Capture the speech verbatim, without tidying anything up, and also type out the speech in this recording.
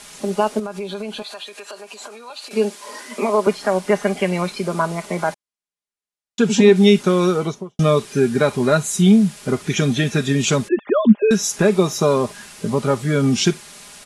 Za tym ma, że większość naszych piosenek jest o miłości, więc mogło być to piosenki o miłości do mamy jak najbardziej. Jeszcze przyjemniej to rozpocznę od gratulacji. Rok tysiąc dziewięćset dziewięćdziesiąty piąty. Z tego, co potrafiłem szybko